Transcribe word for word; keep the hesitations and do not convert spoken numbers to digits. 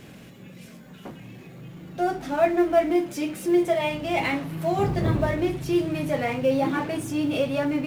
तो third number में chicks में चलाएंगे एंड फोर्थ नंबर में चीन में चलाएंगे। यहाँ पे चीन एरिया में भी